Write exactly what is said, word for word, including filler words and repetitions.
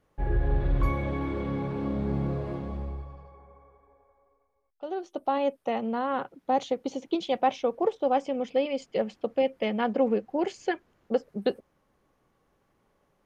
Коли ви вступаєте на перший, після закінчення першого курсу, у вас є можливість вступити на другий курс без, без,